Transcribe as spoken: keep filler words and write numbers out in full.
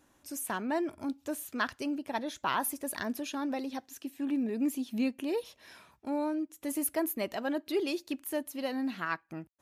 zusammen und das macht irgendwie gerade Spaß, sich das anzuschauen, weil ich habe das Gefühl, die mögen sich wirklich und das ist ganz nett. Aber natürlich gibt es jetzt wieder einen Haken.